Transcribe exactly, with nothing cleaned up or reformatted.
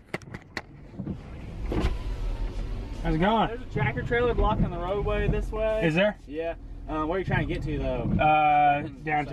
How's it going? There's a tractor trailer blocking the roadway this way. Is there? Yeah. Uh, where are you trying to get to though? Uh, downtown.